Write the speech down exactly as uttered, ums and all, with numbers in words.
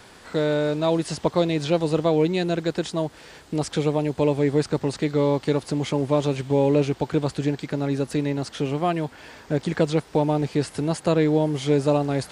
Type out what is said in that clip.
Na ulicy Spokojnej drzewo zerwało linię energetyczną. Na skrzyżowaniu Polowej Wojska Polskiego kierowcy muszą uważać, bo leży pokrywa studzienki kanalizacyjnej na skrzyżowaniu. Kilka drzew połamanych jest na Starej Łomży, zalana jest